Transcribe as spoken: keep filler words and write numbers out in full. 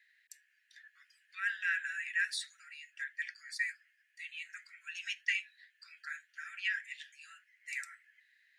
Ocupan la ladera suroriental del concejo, teniendo como límite con Cantabria el río Deva.